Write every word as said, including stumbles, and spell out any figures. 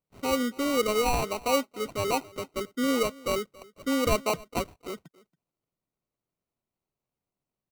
sain tööle jääda kaupluse lehtedelt müüjatel suure patkasti.